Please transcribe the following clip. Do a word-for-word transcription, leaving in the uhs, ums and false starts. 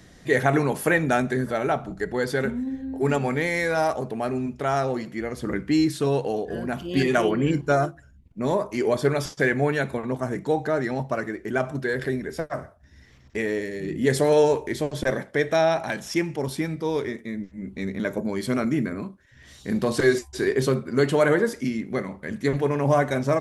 que dejarle una ofrenda antes de entrar al Apu, que puede ser una Mm, moneda o tomar un trago y tirárselo al piso o, o una ok. piedra bonita, ¿no? Y, o hacer una ceremonia con hojas de coca, digamos, para que el Apu te deje ingresar. Eh, y eso, eso se respeta al cien por ciento en, en, en la cosmovisión andina, ¿no? Entonces, eh, eso lo he hecho varias veces y bueno, el tiempo no nos va a alcanzar